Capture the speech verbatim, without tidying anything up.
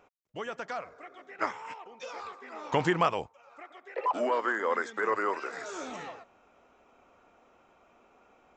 Voy a atacar. Confirmado. U A V a la espera de órdenes.